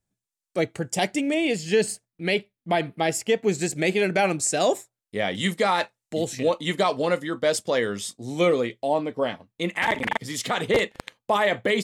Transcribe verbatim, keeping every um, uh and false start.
like protecting me is just make my, my skip was just making it about himself. Yeah. You've got bullshit. One, you've got one of your best players literally on the ground in agony because he's got hit by a base